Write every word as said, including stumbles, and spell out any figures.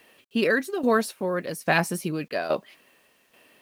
He urged the horse forward as fast as he would go.